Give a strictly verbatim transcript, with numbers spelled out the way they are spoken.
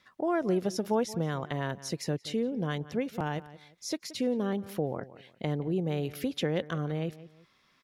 Or leave us a voicemail at six oh two, nine three five, six two nine four, and we may feature it on a